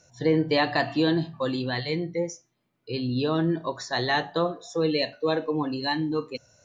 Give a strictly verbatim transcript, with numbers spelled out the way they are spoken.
Frente a cationes polivalentes, el ion oxalato suele actuar como ligando que